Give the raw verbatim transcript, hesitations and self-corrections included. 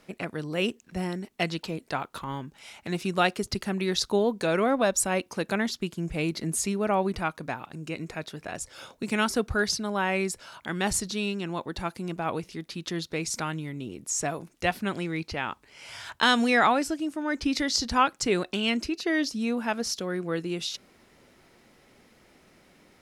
at relate then educate dot com. And if you'd like us to come to your school, go to our website, click on our speaking page, and see what all we talk about and get in touch with us. We can also personalize our messaging and what we're talking about with your teachers based on your needs. So definitely reach out. Um, we are always looking for more teachers to talk to, and teachers, you have a story worthy of sharing.